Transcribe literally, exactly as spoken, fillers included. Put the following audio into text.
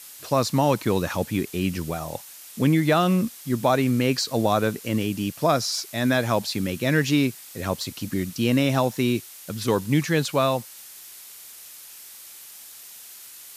plus molecule to help you age well. When you're young, your body makes a lot of N A D plus, and that helps you make energy. It helps you keep your D N A healthy, absorb nutrients well.